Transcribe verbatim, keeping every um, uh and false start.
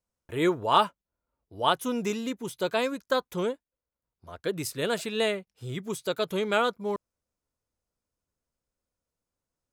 अरे व्वा! वाचून दिल्लीं पुस्तकांय विकतात थंय? म्हाका दिसलें नाशिल्लें हींय पुस्तकां थंय मेळत म्हूण.